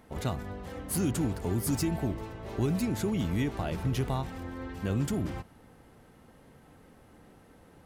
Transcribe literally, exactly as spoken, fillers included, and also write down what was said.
保障，自住投资兼顾，稳定收益约百分之八，能住。